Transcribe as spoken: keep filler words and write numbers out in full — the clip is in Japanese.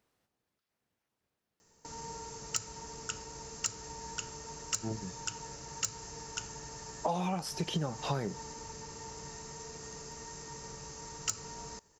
あら、素敵な、はい。